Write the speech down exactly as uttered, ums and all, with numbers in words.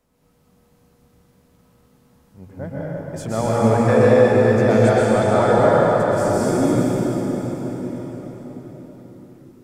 Okay. So now I'm going to go ahead and attach my wire to the sleeve.